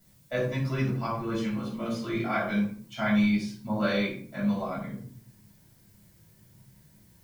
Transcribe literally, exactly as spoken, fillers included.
Ethnically, the population was mostly Ivan, Chinese, Malay, and Melanau.